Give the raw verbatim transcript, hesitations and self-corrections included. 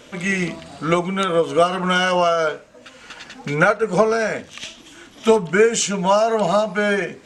कि लोगों ने रोजगार बनाया हुआ है। नेट खोलें तो बेशुमार वहाँ पे